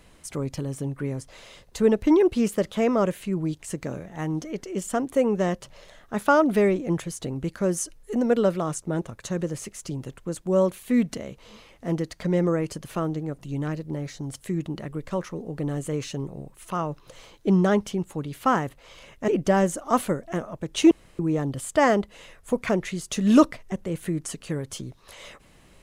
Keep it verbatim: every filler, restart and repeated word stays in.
storytellers and griots, to an opinion piece that came out a few weeks ago. And it is something that I found very interesting because in the middle of last month, October the sixteenth, it was World Food Day, and it commemorated the founding of the United Nations Food and Agricultural Organization, or FAO, in nineteen forty-five. And it does offer an opportunity, we understand, for countries to look at their food security.